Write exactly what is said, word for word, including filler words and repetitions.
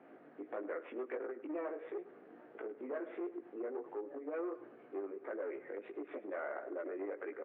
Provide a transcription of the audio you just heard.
y espantar, sino que retirarse, retirarse, digamos, con cuidado de donde está la abeja. Es, esa es la, la medida precautoria.